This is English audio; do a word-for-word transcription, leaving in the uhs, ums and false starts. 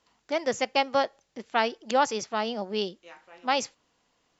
then the second bird is fly yours is flying away mine is